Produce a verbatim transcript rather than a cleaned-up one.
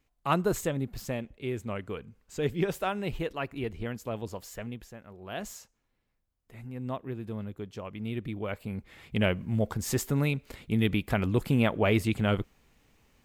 under seventy percent is no good. So if you're starting to hit like the adherence levels of seventy percent or less, then you're not really doing a good job. You need to be working, you know, more consistently. You need to be kind of looking at ways you can over